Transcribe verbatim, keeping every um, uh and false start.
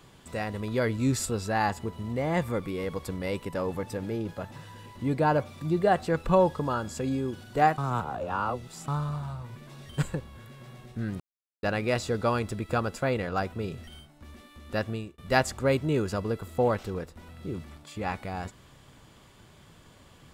then, I mean, your useless ass would never be able to make it over to me, but you got a, you got your Pokemon, so you, that, ah, oh. hmm. Then I guess you're going to become a trainer like me. That me, that's great news, I'll be looking forward to it. You jackass.